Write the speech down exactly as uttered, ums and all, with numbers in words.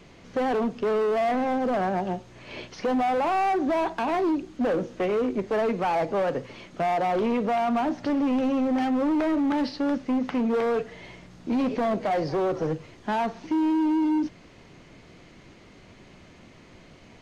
disseram que eu era escandalosa, ai, não sei, e por aí vai agora. Paraíba masculina, mulher macho, sim senhor, e tantas outras, assim.